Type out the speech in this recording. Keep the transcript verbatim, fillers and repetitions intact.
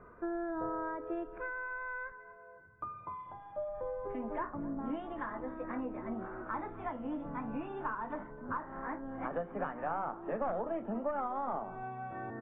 그러니까 유일이가 아저씨 아니지 아니 아저씨가 유일이 아니 유일이가 아저씨 아, 아, 아저씨가 아니라 내가 어른이 된 거야.